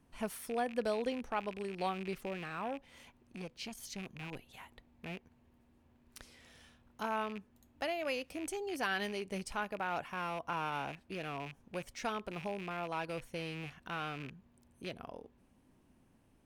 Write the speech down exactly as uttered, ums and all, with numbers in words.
have fled the building probably long before now. You just don't know it yet, right? Um, but anyway, it continues on, and they, they talk about how, uh, you know, with Trump and the whole Mar-a-Lago thing, um, you know,